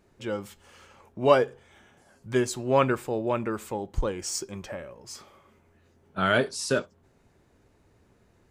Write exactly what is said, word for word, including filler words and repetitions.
of what this wonderful, wonderful place entails. All right, so